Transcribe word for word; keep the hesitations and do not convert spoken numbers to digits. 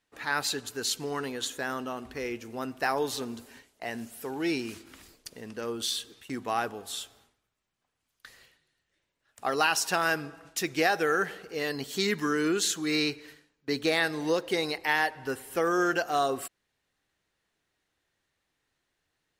Passage this morning is found on page one thousand three in those pew Bibles. Our last time together in Hebrews, we began looking at the third of